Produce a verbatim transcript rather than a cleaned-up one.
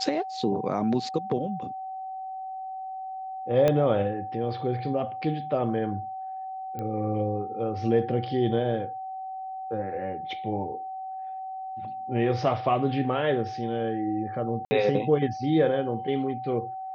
sucesso, a música bomba. É, não, é, tem umas coisas que não dá pra acreditar mesmo. Eu- as letras que, né, é, tipo, meio safado demais, assim, né? E cada um tem sem É, poesia, né? Não tem muito.